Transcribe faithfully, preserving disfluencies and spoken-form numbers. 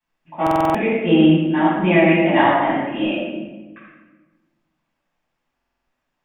cross-country skiing, mountaineering, and alpine skiing.